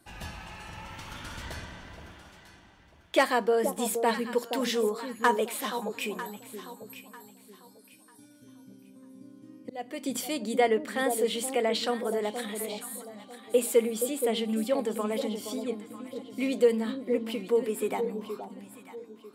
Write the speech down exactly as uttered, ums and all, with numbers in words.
Carabosse disparut pour toujours avec sa rancune. La petite fée guida le prince jusqu'à la chambre de la princesse. Et celui-ci, s'agenouillant devant la jeune fille, lui donna le plus beau baiser d'amour.